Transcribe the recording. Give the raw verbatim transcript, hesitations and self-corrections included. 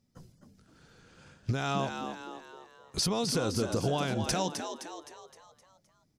Now, now Simone says that the Hawaiian tel-